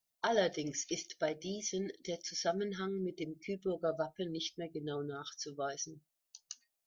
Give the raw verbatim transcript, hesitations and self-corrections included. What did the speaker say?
Allerdings ist bei diesen der Zusammenhang mit dem Kyburger Wappen nicht mehr genau nachzuweisen.